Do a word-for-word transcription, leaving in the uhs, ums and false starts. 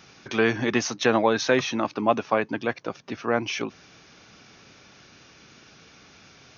It is a generalization of the modified neglect of differential